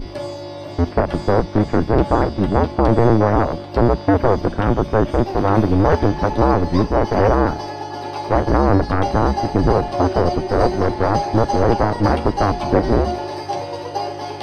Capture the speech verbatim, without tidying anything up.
Such full features insight you won't find anywhere else in the center of the conversation surrounding emerging technologies like A I. Right now on the podcast, you can hear a special episode where Brad Smith lays out Microsoft's business